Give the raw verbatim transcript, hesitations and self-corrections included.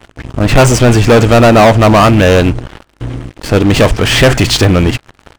Und ich hasse es, wenn sich Leute während einer Aufnahme anmelden. Ich sollte mich auf beschäftigt stellen und nicht